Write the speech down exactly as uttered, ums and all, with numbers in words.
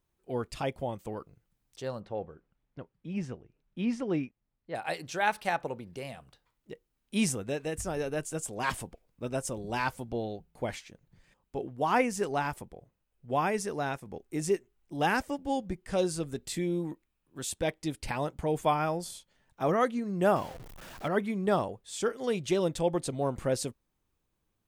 or Tyquan Thornton? Jalen Tolbert. No, easily. Easily. Yeah, I, draft capital be damned. Yeah, easily. That, that's not that's that's laughable. That's a laughable question. But why is it laughable? Why is it laughable? Is it laughable because of the two respective talent profiles? I would argue no. I would argue no. Certainly Jalen Tolbert's a more impressive